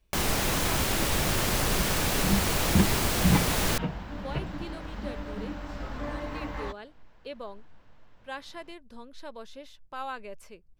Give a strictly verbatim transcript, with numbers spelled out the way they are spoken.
কয়েক কিলোমিটার দূরে দুর্গের দেওয়াল এবং প্রাসাদের ধ্বংসাবশেষ পাওয়া গেছে।